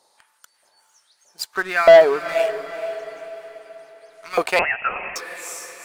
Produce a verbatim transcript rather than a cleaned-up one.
It's pretty alright with me. I'm okay.